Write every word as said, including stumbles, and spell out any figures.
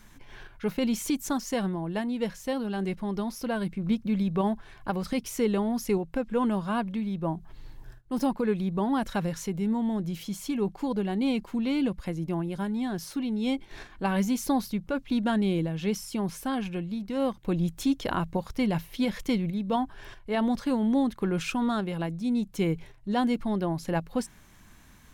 Je félicite sincèrement l'anniversaire de l'indépendance de la République du Liban à votre Excellence et au peuple honorable du Liban. Longtemps que le Liban a traversé des moments difficiles au cours de l'année écoulée, le président iranien a souligné la résistance du peuple libanais et la gestion sage de leaders politiques a apporté la fierté du Liban et a montré au monde que le chemin vers la dignité, l'indépendance et la prospérité